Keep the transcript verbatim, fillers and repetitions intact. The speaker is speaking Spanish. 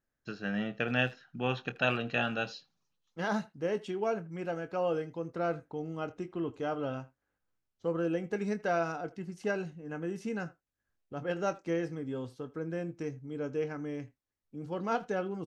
Estás en internet. ¿Vos qué tal? ¿En qué andas? Ah, de hecho, igual, mira, me acabo de encontrar con un artículo que habla sobre la inteligencia artificial en la medicina. La verdad que es medio sorprendente. Mira, déjame informarte algunos